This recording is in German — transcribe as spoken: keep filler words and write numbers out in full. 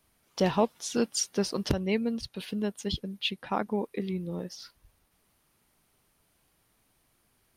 Der Hauptsitz des Unternehmens befindet sich in Chicago, Illinois.